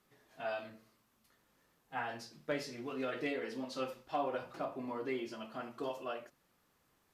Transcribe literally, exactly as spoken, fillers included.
Um, and basically what the idea is, once I've piled up a couple more of these and I've kind of got like